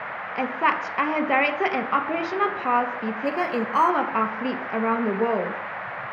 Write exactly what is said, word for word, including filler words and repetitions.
As such, I have directed an operational pause be taken in all of our fleets around the world.